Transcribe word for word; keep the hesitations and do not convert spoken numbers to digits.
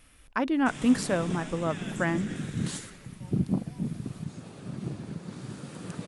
I do not think so, my beloved friend.